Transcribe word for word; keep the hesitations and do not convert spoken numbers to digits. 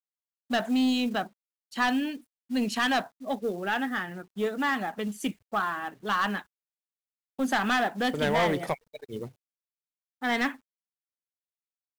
แบบมีแบบชั้นหนึ่งชั้นแบบโอ้โหร้านอาหารแบบเยอะมากอ่ะเป็นสิบกว่าร้านอ่ะคุณสามารถแบบเลือกกินได้เลยอะไรนะ